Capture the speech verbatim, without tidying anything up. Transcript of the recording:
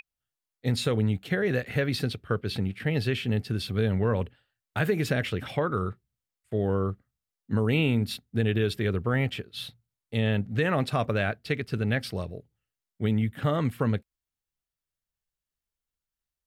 And so when you carry that heavy sense of purpose and you transition into the civilian world, I think it's actually harder for Marines than it is the other branches. And then on top of that, take it to the next level. When you come from a